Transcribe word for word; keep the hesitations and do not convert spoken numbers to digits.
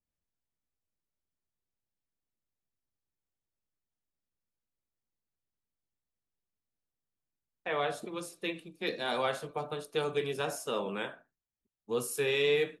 É, eu acho que você tem que. Eu acho importante ter organização, né? Você